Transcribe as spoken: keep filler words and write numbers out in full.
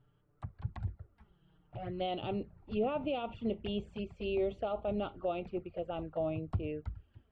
And then I'm you have the option to B C C yourself. I'm not going to because I'm going to